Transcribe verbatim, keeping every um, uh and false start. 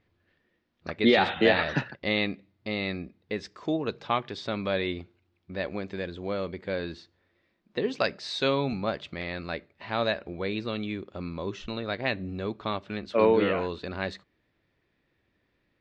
Like it's yeah, just bad. Yeah. And and it's cool to talk to somebody that went through that as well, because there's like so much, man, like how that weighs on you emotionally. Like I had no confidence with oh, girls yeah. in high school.